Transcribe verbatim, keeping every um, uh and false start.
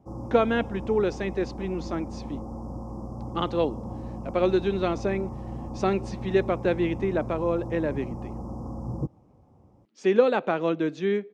comment plutôt le Saint-Esprit nous sanctifie. Entre autres, la parole de Dieu nous enseigne « Sanctifie-les par ta vérité, la parole est la vérité ». C'est là la parole de Dieu